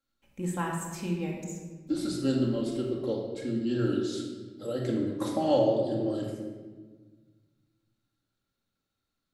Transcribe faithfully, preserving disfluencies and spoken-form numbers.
these last two years? This has been the most difficult two years that I can recall in my